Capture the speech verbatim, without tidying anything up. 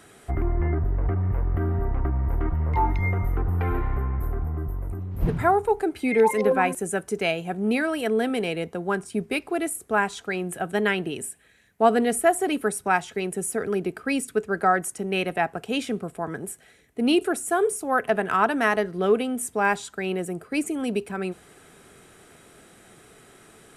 The powerful computers and devices of today have nearly eliminated the once ubiquitous splash screens of the nineties. While the necessity for splash screens has certainly decreased with regards to native application performance, the need for some sort of an automated loading splash screen is increasingly becoming